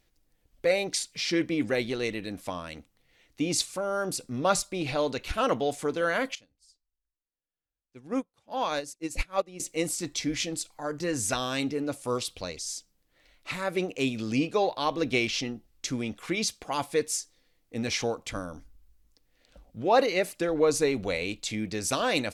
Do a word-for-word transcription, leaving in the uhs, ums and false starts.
Banks should be regulated and fined. These firms must be held accountable for their actions. The root cause is how these institutions are designed in the first place, having a legal obligation to increase profits in the short term. What if there was a way to design a